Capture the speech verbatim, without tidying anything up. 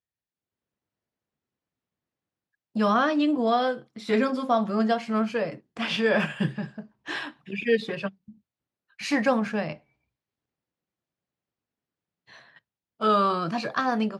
有啊，英国学生租房不用交市政税，但是不是学生市政税，嗯，它是按那个